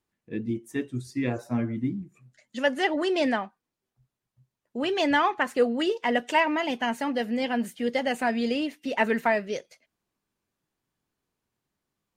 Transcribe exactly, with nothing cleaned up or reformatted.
euh, des titres aussi à cent huit livres? Je vais te dire oui, mais non. Oui, mais non, parce que oui, elle a clairement l'intention de devenir Undisputed à cent huit livres, puis elle veut le faire vite.